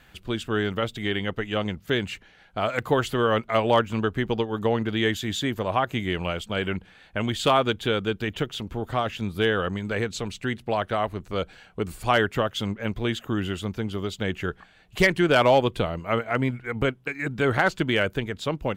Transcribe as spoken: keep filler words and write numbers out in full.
Police were investigating up at Yonge and Finch. Uh, of course, there were a, a large number of people that were going to the A C C for the hockey game last night, and, and we saw that uh, that they took some precautions there. I mean, they had some streets blocked off with uh, with fire trucks and, and police cruisers and things of this nature. You can't do that all the time. I, I mean, but there has to be, I think, at some point,